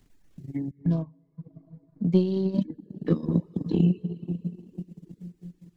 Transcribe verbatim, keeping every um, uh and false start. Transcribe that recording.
No. Di. Do. Di.